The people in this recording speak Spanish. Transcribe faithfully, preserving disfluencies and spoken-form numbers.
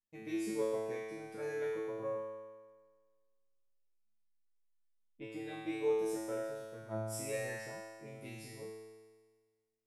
Invisible, que tiene un traje blanco con rojo. Y tiene un bigote, se parece a Superman. Sí, es esa, Invisible.